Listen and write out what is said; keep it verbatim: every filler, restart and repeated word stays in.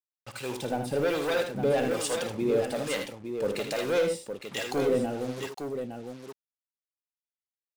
los que les gusta Cancerbero igual vean los otros videos también, porque tal vez descubren algún, descubren algún grupo